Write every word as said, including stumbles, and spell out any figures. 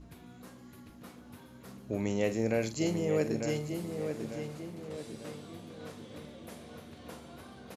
У меня день рождения в этот день.